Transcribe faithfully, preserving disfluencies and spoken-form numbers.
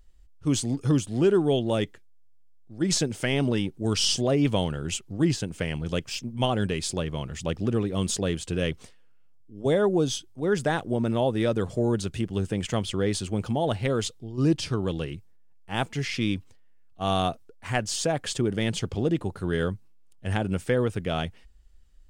whose whose literal like recent family were slave owners, recent family, like modern day slave owners, like literally own slaves today. Where was where's that woman and all the other hordes of people who think Trump's a racist when Kamala Harris literally, after she uh, had sex to advance her political career and had an affair with a guy,